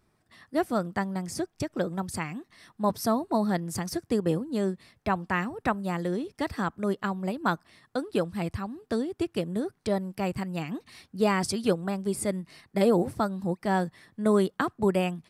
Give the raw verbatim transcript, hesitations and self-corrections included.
góp phần tăng năng suất chất lượng nông sản. Một số mô hình sản xuất tiêu biểu như trồng táo trong nhà lưới kết hợp nuôi ong lấy mật, ứng dụng hệ thống tưới tiết kiệm nước trên cây thanh nhãn và sử dụng men vi sinh để ủ phân hữu cơ, nuôi ốc bươu đen